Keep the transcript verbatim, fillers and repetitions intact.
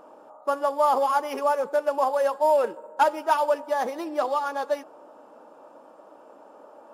صلى الله عليه وآله وسلم وهو يقول: أبي دعوى الجاهلية وأنا بين